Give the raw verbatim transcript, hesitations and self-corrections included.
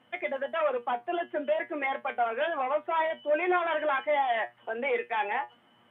கிட்டத்தட்ட ஒரு பத்து லட்சம் பேருக்கு மேற்பட்டவர்கள் விவசாய தொழிலாளர்களாக வந்து இருக்காங்க.